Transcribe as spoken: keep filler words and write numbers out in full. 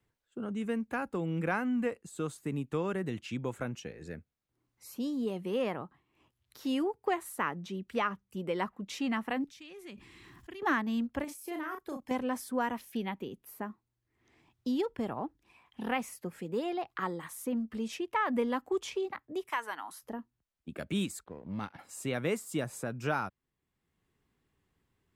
Sono diventato un grande sostenitore del cibo francese. Sì, è vero. Chiunque assaggi i piatti della cucina francese rimane impressionato per la sua raffinatezza. Io però resto fedele alla semplicità della cucina di casa nostra. Ti capisco, ma se avessi assaggiato